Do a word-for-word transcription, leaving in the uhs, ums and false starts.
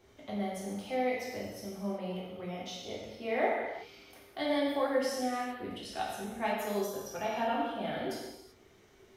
And then some carrots with some homemade ranch dip here. And then for her snack, we've just got some pretzels. That's what I had on hand.